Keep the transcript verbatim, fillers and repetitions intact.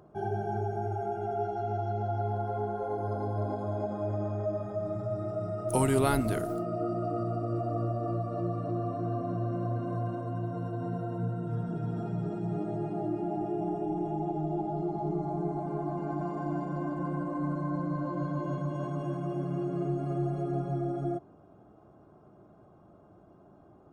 Audiolander.